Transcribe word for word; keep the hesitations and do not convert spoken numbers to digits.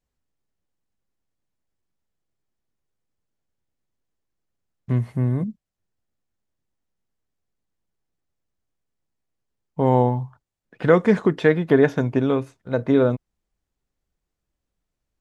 Ujú. O creo que escuché que quería sentir los latidos.